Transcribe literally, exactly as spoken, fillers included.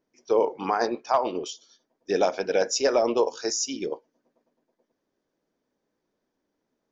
distrikto Main-Taunus de la federacia lando Hesio.